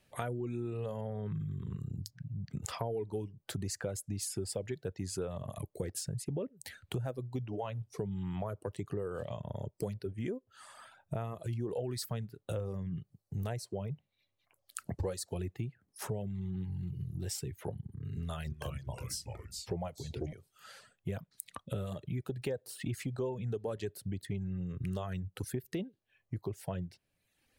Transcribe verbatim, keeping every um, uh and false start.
I will um, how I'll go to discuss this uh, subject that is uh, quite sensible. To have a good wine from my particular uh, point of view, uh, you'll always find um, nice wine, price quality from, let's say, from nine, nine ten months, from my point of view. Yeah, uh, you could get, if you go in the budget between nine to fifteen, you could find